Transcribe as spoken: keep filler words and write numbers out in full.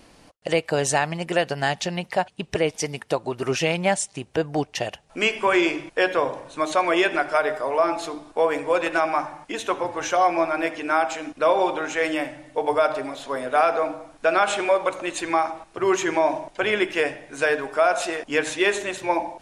rekao je zamjenik gradonačelnika i predsjednik tog udruženja Stipe Bučar. Mi koji, eto, smo samo jedna karika u lancu ovim godinama, isto pokušavamo na neki način da ovo udruženje obogatimo svojim radom, da našim obrtnicima pružimo prilike za edukacije, jer svjesni smo